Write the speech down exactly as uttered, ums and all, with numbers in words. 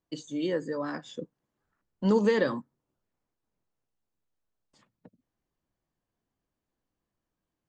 dias, eu acho, no verão.